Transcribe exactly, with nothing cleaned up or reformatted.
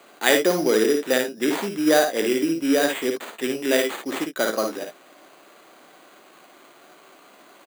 Item वळेरेंतल्यान देसी दिया LED दिया शेप स्ट्रिंग लायट कुशीक काडपाक जाय.